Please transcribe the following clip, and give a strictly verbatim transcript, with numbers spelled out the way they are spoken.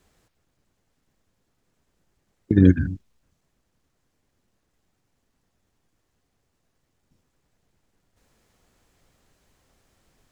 예.